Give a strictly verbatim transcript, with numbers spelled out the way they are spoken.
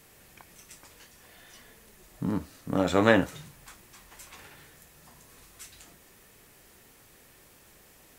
Hmm, más o menos.